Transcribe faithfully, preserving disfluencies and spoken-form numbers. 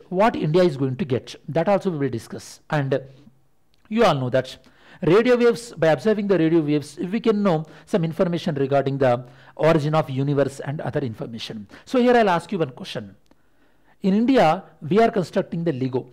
what India is going to get. That also we will discuss. And uh, you all know that radio waves, by observing the radio waves, we can know some information regarding the origin of universe and other information. So here I'll ask you one question. In India, we are constructing the LIGO.